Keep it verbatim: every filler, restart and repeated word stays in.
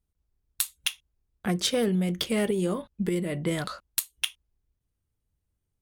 Acel med ki aryo bedo adek.